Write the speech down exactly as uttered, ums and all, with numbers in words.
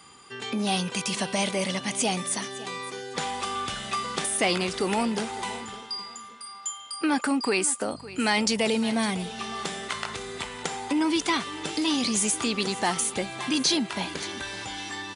Niente ti fa perdere la pazienza. Sei nel tuo mondo? Ma con questo mangi dalle mie mani. Novità, le irresistibili paste di Gympet.